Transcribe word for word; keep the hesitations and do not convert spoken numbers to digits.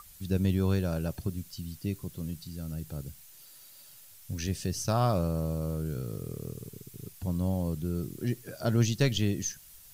d'améliorer la, la productivité quand on utilise un iPad. Donc j'ai fait ça euh, pendant de à Logitech. J'ai